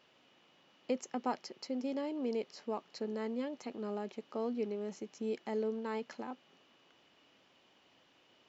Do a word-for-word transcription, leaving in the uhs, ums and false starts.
It's about twenty nine minutes' Walk to Nanyang Technological University Alumni Club.